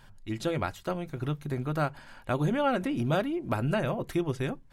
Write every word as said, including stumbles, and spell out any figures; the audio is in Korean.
일정에 맞추다 보니까 그렇게 된 거다라고 해명하는데 이 말이 맞나요? 어떻게 보세요?